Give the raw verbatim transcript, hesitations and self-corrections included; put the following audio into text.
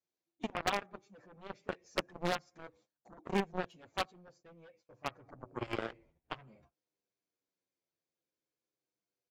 E amarnic ne hrănește să trăiască cu evă, cine face milostenie, să o facă cu bucurie. Amin.